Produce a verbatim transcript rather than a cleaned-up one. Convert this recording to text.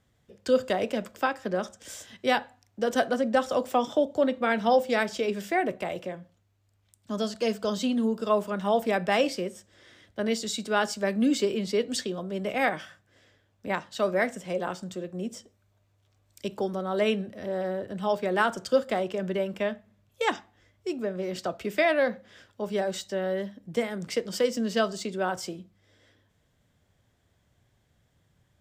terugkijken, heb ik vaak gedacht. Ja, dat, dat ik dacht ook van, goh, kon ik maar een halfjaartje even verder kijken. Want als ik even kan zien hoe ik er over een half jaar bij zit, dan is de situatie waar ik nu in zit misschien wel minder erg. Maar ja, zo werkt het helaas natuurlijk niet. Ik kon dan alleen uh, een half jaar later terugkijken en bedenken, ja, ik ben weer een stapje verder. Of juist, uh, damn, ik zit nog steeds in dezelfde situatie.